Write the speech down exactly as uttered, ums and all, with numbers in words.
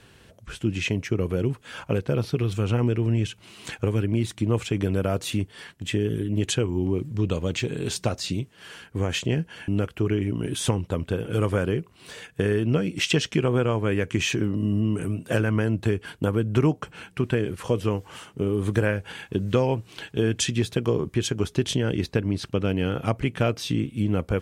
stu dziesięciu rowerów, ale teraz rozważamy również rower miejski nowszej generacji, gdzie nie trzeba było budować stacji właśnie, na których są tam te rowery. No i ścieżki rowerowe, jakieś elementy, nawet dróg tutaj wchodzą w grę. Do trzydziestego pierwszego stycznia jest termin składania aplikacji i na pewno